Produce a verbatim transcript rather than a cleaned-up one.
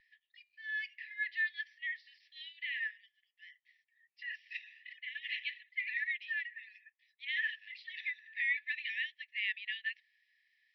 I encourage our listeners to slow down a little bit. Just slow down and get some clarity. Yeah, especially if you're preparing for the I E L T S exam. You know, that's